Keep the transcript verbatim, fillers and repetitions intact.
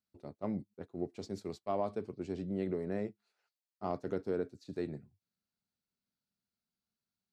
Tam jako občas něco rozpáváte, protože řídí někdo jiný a takhle to jedete tři týdny.